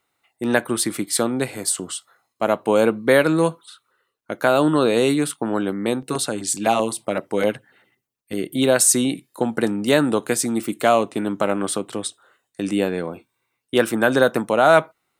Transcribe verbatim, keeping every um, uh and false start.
en la crucifixión de Jesús, para poder verlos a cada uno de ellos como elementos aislados, para poder eh, ir así comprendiendo qué significado tienen para nosotros el día de hoy. Y al final de la temporada